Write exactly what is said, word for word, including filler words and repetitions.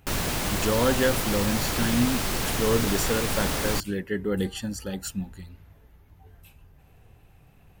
George F. Loewenstein explored visceral factors related to addictions like smoking.